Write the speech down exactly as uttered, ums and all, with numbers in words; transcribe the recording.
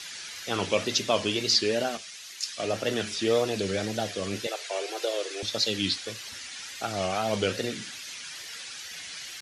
e hanno partecipato ieri sera alla premiazione dove hanno dato anche la Palma d'Oro, non so se hai visto, a Robert